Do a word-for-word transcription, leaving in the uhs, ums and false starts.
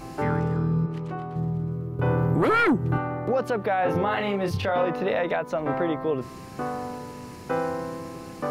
Woo! What's up guys, my name is Charlie. Today I got something pretty cool to